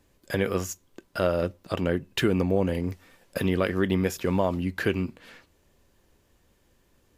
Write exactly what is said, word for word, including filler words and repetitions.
and it was, uh, I don't know, two in the morning, and you like really missed your mum, you couldn't